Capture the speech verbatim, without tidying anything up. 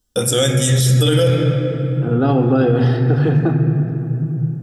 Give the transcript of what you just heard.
زمان دي مش الدرجة. لا والله.